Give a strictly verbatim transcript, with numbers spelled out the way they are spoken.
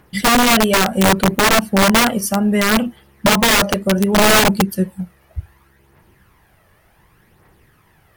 Ingeniaria edo topografo ona izan behar mapa bateko erdigunea aurkitzeko.